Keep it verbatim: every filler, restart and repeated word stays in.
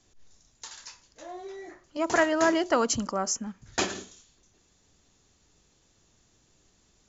я провела лето очень классно